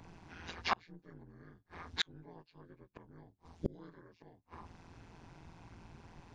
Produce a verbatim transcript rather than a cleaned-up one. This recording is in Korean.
자신 때문에 지금과 같이 하게 됐다며 오해를 해서